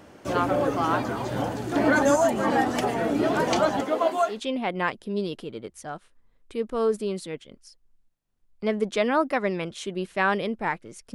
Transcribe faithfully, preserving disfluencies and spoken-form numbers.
Sachin had not communicated itself to oppose the insurgents, and if the general government should be found in practice